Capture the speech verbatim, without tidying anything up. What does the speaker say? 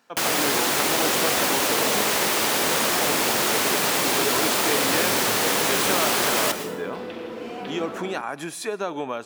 이 열풍이 아주 세다고 말씀.